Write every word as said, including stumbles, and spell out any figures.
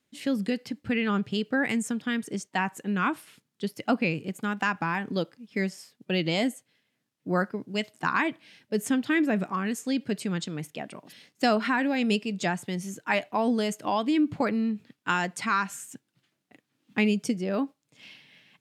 It feels good to put it on paper. And sometimes it's that's enough. Just to, okay, it's not that bad. Look, here's what it is. Work with that. But sometimes I've honestly put too much in my schedule. So how do I make adjustments? Is I, I'll list all the important uh, tasks I need to do.